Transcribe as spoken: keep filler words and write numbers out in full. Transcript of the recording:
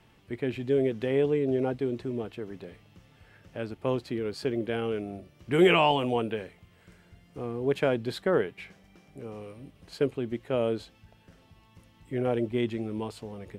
because you're doing it daily and you're not doing too much every day, as opposed to, you know, sitting down and doing it all in one day, uh, which I discourage, uh, simply because you're not engaging the muscle on a